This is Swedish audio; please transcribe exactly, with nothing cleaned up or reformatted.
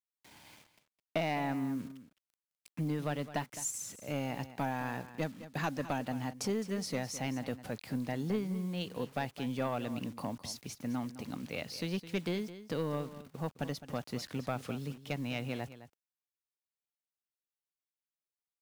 Um, nu var det dags eh, att bara, jag hade bara den här tiden så jag signade upp för Kundalini och varken jag eller min kompis visste någonting om det. Så gick vi dit och hoppades på att vi skulle bara få ligga ner hela